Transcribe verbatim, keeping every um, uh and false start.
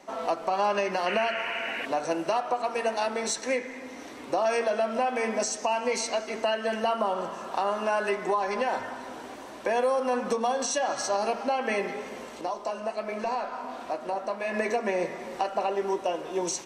at panganay na anak, naghanda pa kami ng aming script dahil alam namin na Spanish at Italian lamang ang uh, lingwahe niya. Pero nang duman siya sa harap namin, nautal na kaming lahat at natameme kami at nakalimutan yung